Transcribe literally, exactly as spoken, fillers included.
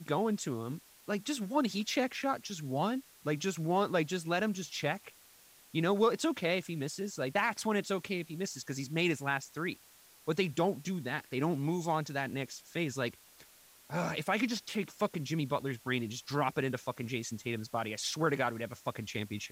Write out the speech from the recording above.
going to him. Like, just one heat check shot, just one. Like, just one, like, just let him just check. You know, well, it's okay if he misses. Like, that's when it's okay if he misses because he's made his last three. But they don't do that. They don't move on to that next phase. Like, uh, if I could just take fucking Jimmy Butler's brain and just drop it into fucking Jason Tatum's body, I swear to God we'd have a fucking championship